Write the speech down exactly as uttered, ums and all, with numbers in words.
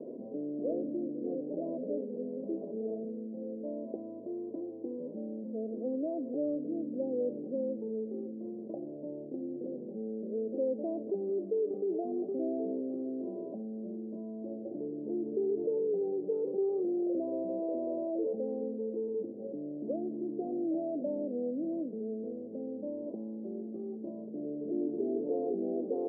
Czerwone drogi, białe drogi, żółte zakręty ci dam się. I tylko nie zapominajcie, błękitem nieba róży. I tylko nie zapominajcie.